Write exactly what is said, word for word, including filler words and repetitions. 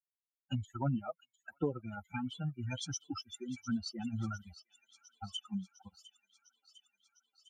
En segon lloc, atorga a França diverses possessions venecianes a la Grècia, tals com Corfú.